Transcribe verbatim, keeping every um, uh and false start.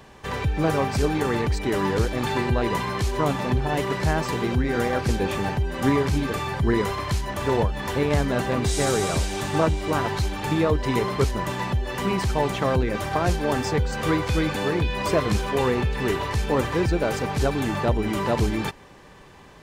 L E D auxiliary exterior entry lighting, front and high-capacity rear air conditioning, rear heater, rear door, A M F M stereo, mud flaps, D O T equipment. Please call Charlie at five one six, three three three, seven four eight three or visit us at w w w